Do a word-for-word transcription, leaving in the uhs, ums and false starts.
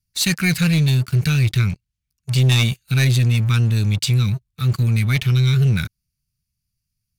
सेक्रेटारिनो खोन्थाहैथां दिनै रायजोनि बान्दो मिटिंआव आंखौ नेबाय थानाङा होनना।